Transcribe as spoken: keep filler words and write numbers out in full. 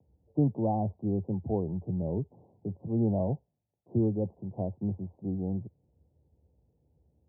I think last year it's important to note that three and oh, Tua gets concussed, misses three games.